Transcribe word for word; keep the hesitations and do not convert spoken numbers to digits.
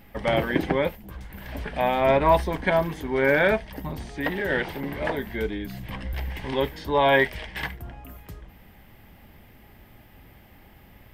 our batteries with. Uh, it also comes with, let's see here, some other goodies. It looks like